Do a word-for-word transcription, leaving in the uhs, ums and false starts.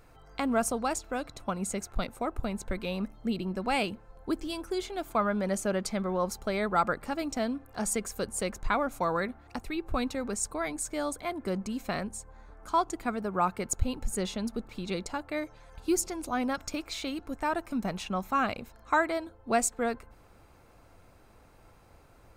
and Russell Westbrook twenty-six point four points per game, leading the way. With the inclusion of former Minnesota Timberwolves player Robert Covington, a six foot six power forward, a three-pointer with scoring skills and good defense, called to cover the Rockets' paint positions with P J Tucker, Houston's lineup takes shape without a conventional five. Harden, Westbrook,